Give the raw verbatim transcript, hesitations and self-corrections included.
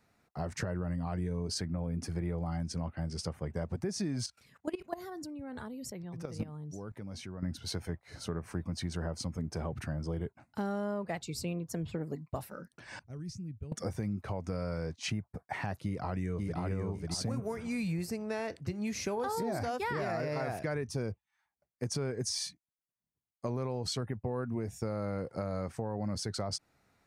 I've tried running audio signal into video lines and all kinds of stuff like that. But this is... What do you, what happens when you run audio signal into video lines? It doesn't work unless you're running specific sort of frequencies or have something to help translate it. Oh, got you. So you need some sort of like buffer. I recently built a thing called the cheap, hacky audio video. audio video. Wait, weren't you using that? Didn't you show us oh, some yeah. stuff? Yeah, yeah, yeah, yeah. I've got it to... It's a, it's a little circuit board with uh, uh, four oh one oh six oscillator.